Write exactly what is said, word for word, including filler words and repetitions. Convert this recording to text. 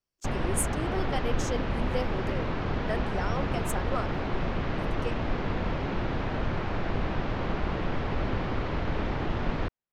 Stable connection ಇಲ್ಲದೆ ಹೋದ್ರೆ ನಂದು ಯಾವ ಕೆಲಸನೂ ಆಗಲ್ಲ. ಅದಕ್ಕೆ